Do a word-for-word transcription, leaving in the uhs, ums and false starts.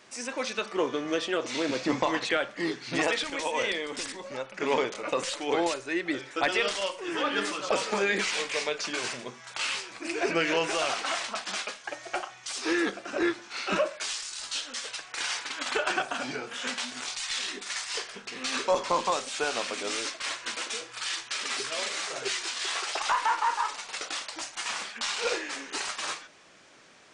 Если захочет, откроет, он начнет злым этим мычать. Если что, мы с ним. Не откроет, это откроет. Ой, заебись. А теперь... Смотри, что он замочил ему. На глазах. О, сцена, покажи.